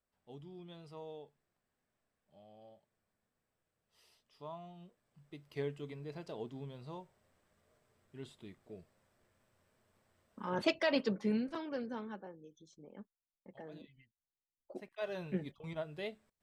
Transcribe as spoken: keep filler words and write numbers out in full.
어두우면서 어 주황빛 계열 쪽인데 살짝 어두우면서 이럴 수도 있고. 아, 색깔이 좀 듬성듬성하다는 얘기시네요. 어, 약간 아니, 고, 색깔은 음. 이게 동일한데